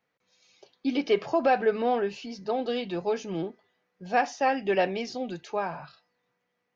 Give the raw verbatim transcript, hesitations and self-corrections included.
Il était probablement le fils d'André de Rogemont, vassal de la maison de Thouars.